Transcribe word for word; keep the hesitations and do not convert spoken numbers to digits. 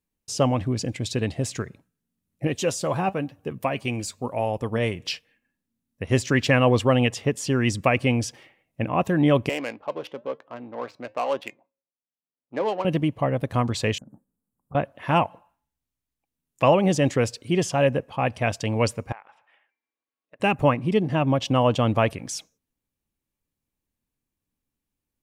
someone who was interested in history. And it just so happened that Vikings were all the rage. The History Channel was running its hit series Vikings, and author Neil Gaiman published a book on Norse mythology. Noah wanted to be part of the conversation. But how? Following his interest, he decided that podcasting was the path. At that point, he didn't have much knowledge on Vikings.